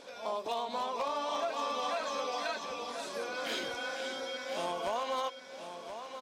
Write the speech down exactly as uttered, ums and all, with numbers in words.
آقام آقام آقام آقام